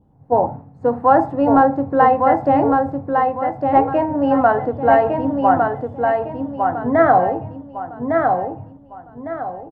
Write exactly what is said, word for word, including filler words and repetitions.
four. So first we multiply the ten, multiply the ten, second we multiply the one, multiply the one. Now, now, now.